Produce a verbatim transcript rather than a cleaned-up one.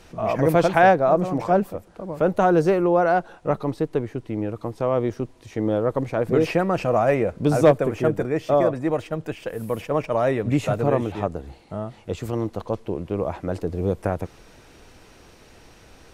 آه ما فيهاش حاجه اه مش مخالفه طبعا. فانت لازق له ورقه رقم ستة بيشوط يمين، رقم سبعة بيشوط شمال، رقم مش عارف ايه، برشامه شرعيه بالظبط، برشامه الغش آه. كده، بس دي برشامه الش... البرشامه شرعيه، مش دي شطاره من الحضري. آه. يعني شوف انا انتقدته قلت له احمال التدريبيه بتاعتك